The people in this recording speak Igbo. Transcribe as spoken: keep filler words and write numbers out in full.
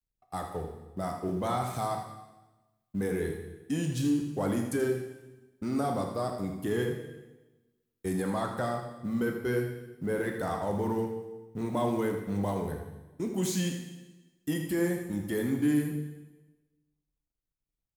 akụ na ụba ha mere iji kwalite nnabata nke enyemaka mmepe mere ka ọ bụrụ mgbanwe mgbanwe. Nkwụsi ike nke ndị